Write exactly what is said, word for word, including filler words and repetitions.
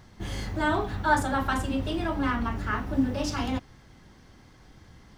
แล้วสำหรับ facility ในโรงแรมล่ะคะคุณนุชได้ใช้อะไร